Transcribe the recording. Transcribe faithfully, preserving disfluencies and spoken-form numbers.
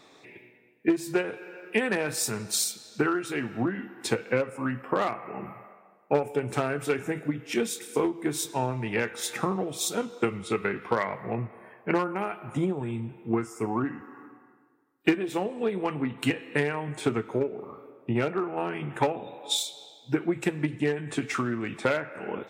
is that, in essence, there is a root to every problem. Oftentimes, I think we just focus on the external symptoms of a problem and are not dealing with the root. It is only when we get down to the core, the underlying cause, that we can begin to truly tackle it.